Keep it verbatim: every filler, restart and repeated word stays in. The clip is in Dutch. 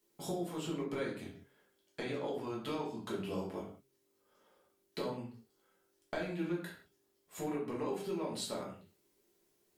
golven zullen breken en je over het droge kunt lopen. Dan eindelijk voor het beloofde land staan.